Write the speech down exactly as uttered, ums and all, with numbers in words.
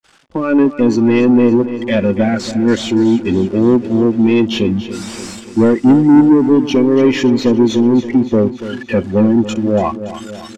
Upon it, as a man may look at a vast nursery in an old, old mansion, where innumerable generations of his own people have learned to walk.